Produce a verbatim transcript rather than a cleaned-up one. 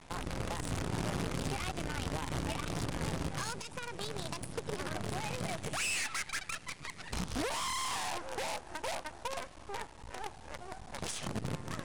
You're either mine. What? You're actually mine. Oh, that's not a baby. That's sticking out. Where is it?